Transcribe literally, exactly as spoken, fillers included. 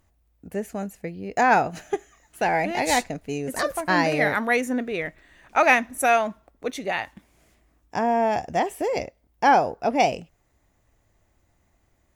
This one's for you. Oh, sorry. Bitch, I got confused. I'm tired. Beer. I'm raising a beer. Okay, so what you got? Uh, that's it. Oh, okay.